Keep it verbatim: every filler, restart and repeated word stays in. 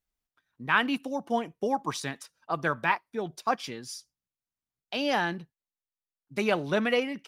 ninety-four point four percent of their backfield touches, and they eliminated